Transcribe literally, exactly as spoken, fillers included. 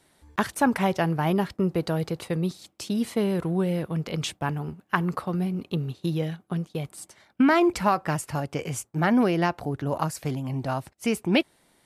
Achtsamkeit an Weihnachten bedeutet für mich tiefe Ruhe und Entspannung, Ankommen im Hier und Jetzt. Mein Talkgast heute ist Manuela Brotloh aus Villingendorf. Sie ist mit